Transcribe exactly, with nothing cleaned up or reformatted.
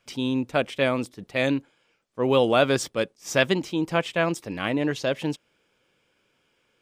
eighteen touchdowns to ten for Will Levis, but seventeen touchdowns to nine interceptions.